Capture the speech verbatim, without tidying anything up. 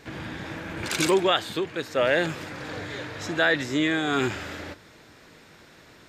Timbaguaçu, pessoal, é cidadezinha